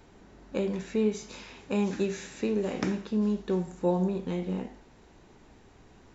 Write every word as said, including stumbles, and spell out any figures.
and feels and if feel like making me to vomit like that